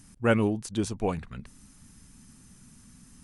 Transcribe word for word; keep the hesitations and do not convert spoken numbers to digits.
Reynolds' disappointment.